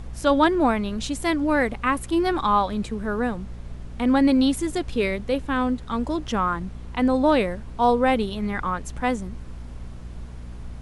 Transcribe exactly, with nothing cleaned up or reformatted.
So one morning she sent word asking them all into her room, and when the nieces appeared they found Uncle John and the lawyer already in their aunt's presence.